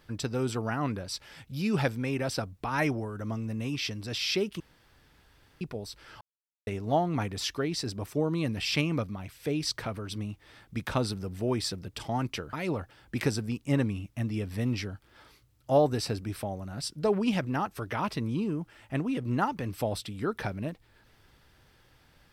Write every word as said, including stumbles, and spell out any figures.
to those around us. You have made us a byword among the nations, a shaking peoples. All day long my disgrace is before me, and the shame of my face covers me because of the voice of the taunter, because of the enemy and the avenger. All this has befallen us, though we have not forgotten you, and we have not been false to your covenant.